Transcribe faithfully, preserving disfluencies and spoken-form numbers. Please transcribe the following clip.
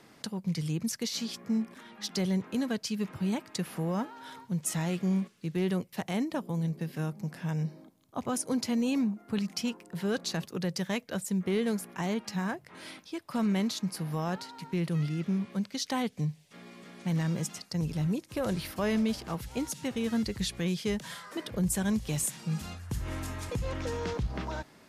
Beeindruckende Lebensgeschichten stellen innovative Projekte vor und zeigen, wie Bildung Veränderungen bewirken kann. Ob aus Unternehmen, Politik, Wirtschaft oder direkt aus dem Bildungsalltag, hier kommen Menschen zu Wort, die Bildung leben und gestalten. Mein Name ist Daniela Mietke und ich freue mich auf inspirierende Gespräche mit unseren Gästen.